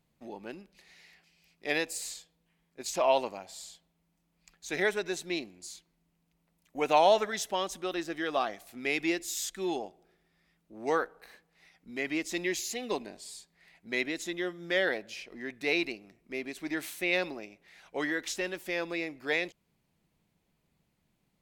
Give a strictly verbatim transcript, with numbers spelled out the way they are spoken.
woman. And it's it's to all of us. So here's what this means. With all the responsibilities of your life, maybe it's school, work, maybe it's in your singleness, maybe it's in your marriage or your dating, maybe it's with your family or your extended family and grandchildren.